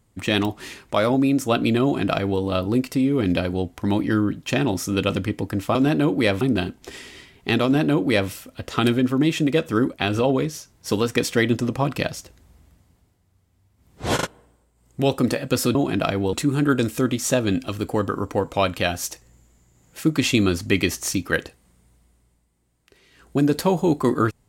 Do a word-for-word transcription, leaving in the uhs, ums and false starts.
channel, by all means let me know and I will uh, link to you and I will promote your channel so that other people can find. On that note, we have that. And on that note, we have a ton of information to get through, as always, so let's get straight into the podcast. Welcome to episode and I will two hundred thirty-seven of the Corbett Report podcast, Fukushima's Biggest Secret. When the Tohoku Earth